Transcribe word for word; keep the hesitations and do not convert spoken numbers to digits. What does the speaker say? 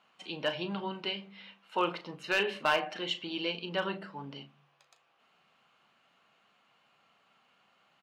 In der Hinrunde folgten zwölf weitere Spiele in der Rückrunde.